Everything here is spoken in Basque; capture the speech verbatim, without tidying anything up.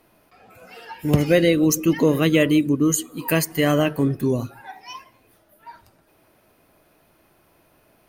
Norbere gustuko gaiari buruz ikastea da kontua.